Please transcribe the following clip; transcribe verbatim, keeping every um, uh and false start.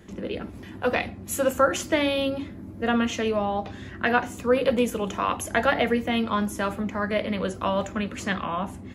the video. Okay, so the first thing that I'm gonna show you all, I got three of these little tops. I got everything on sale from Target and it was all twenty percent off.